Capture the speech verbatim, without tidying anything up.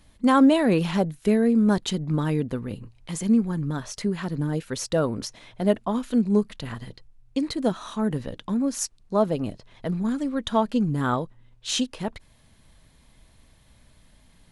Now Mary had very much admired the ring, as anyone must who had an eye for stones, and had often looked at it, into the heart of it, almost loving it, and while they were talking now, she kept